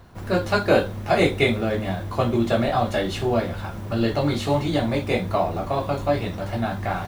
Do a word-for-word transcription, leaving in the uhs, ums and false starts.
ก็ถ้าเกิดพระเอกเก่งเลยเนี่ยคนดูจะไม่เอาใจช่วยอะครับมันเลยต้องมีช่วงที่ยังไม่เก่งก่อนแล้วก็ค่อยๆเห็นพัฒนาการ